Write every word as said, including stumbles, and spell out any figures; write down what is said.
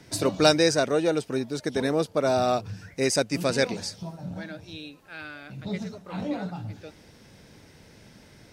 Nuestro plan de desarrollo a los proyectos que tenemos para eh, satisfacerlas. Bueno, ¿y uh, a qué se comprometieron entonces?